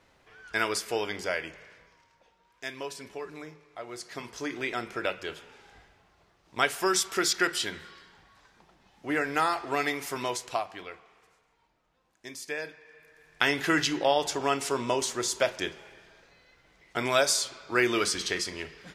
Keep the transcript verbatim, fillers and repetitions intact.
And I was full of anxiety. And most importantly, I was completely unproductive. My first prescription: we are not running for most popular. Instead, I encourage you all to run for most respected. Unless Ray Lewis is chasing you.